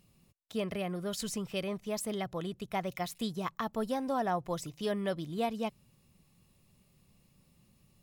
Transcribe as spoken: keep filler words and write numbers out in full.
quien reanudó sus injerencias en la política de Castilla apoyando a la oposición nobiliaria